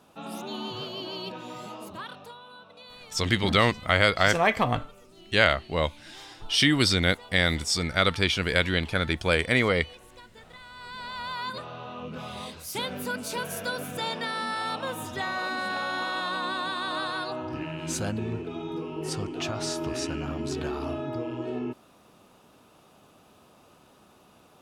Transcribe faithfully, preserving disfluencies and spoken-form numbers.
Some people don't. I had. I, it's an icon. Yeah, well, she was in it, and it's an adaptation of an Adrienne Kennedy play. Anyway. Sen, co často se nám zdál.